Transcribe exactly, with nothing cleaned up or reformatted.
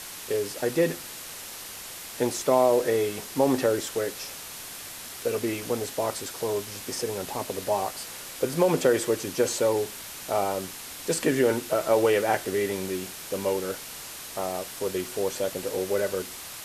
is I did install a momentary switch that'll be, when this box is closed, just be sitting on top of the box. But this momentary switch is just so, um, just gives you an, a, a way of activating the, the motor uh, for the four second or whatever